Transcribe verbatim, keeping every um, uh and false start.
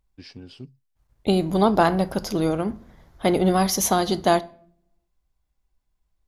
düşünüyorsun? E, buna ben de katılıyorum. Hani üniversite sadece ders